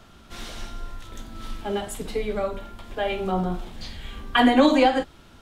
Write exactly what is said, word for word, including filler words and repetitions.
And that's the two-year-old playing mama. And then all the other